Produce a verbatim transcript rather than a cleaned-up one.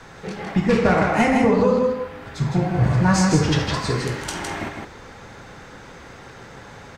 Бид нар дараа амир болоод зөвхөн Бурханаас дүүрч чадчихсан.